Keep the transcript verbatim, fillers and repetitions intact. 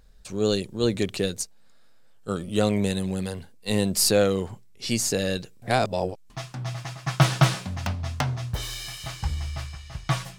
It's really, really good kids, or young men and women. And so he said, I got a ball.